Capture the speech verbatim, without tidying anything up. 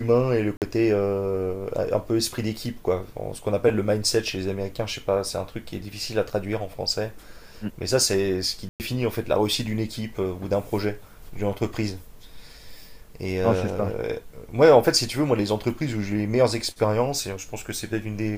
humain et le côté euh, un peu esprit d'équipe, quoi. Ce qu'on appelle le mindset chez les Américains, je sais pas, c'est un truc qui est difficile à traduire en français. Mm. Mais ça, c'est ce qui définit en fait la réussite d'une équipe euh, ou d'un projet, d'une entreprise. Et euh, oh, c'est ça. Ouais, en fait, si tu veux, moi, les entreprises où j'ai eu les meilleures expériences, et je pense que c'est peut-être une des